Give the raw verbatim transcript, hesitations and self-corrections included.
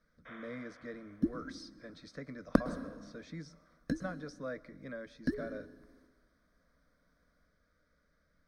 May is getting worse, and she's taken to the hospital. So she's, it's not just like, you know, she's got a